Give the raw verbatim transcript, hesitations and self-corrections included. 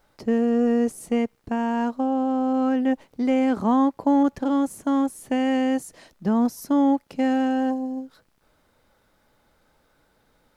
De ces paroles, les rencontrant sans cesse dans son cœur.